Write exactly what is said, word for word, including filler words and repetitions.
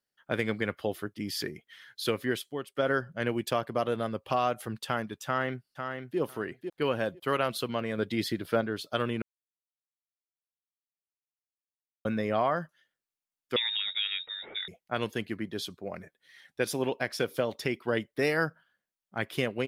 I think I'm going to pull for D C. So if you're a sports bettor, I know we talk about it on the pod from time to time. Time, feel free. Go ahead. Throw down some money on the D C Defenders. I don't even know when they are. I don't think you'll be disappointed. That's a little X F L take right there. I can't wait